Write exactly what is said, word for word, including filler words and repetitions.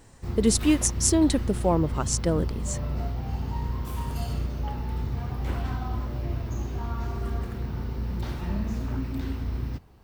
The disputes soon took the form of hostilities.